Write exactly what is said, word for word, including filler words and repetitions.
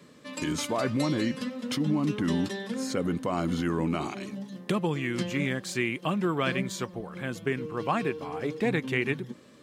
is five one eight, two one two, seven five zero nine. W G X C underwriting support has been provided by Dedicated